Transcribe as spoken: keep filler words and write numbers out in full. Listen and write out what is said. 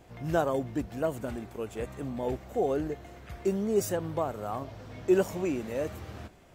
naraw bidla f'dan il-proġett imma wkoll in-nies hemm barra, il-ħwienet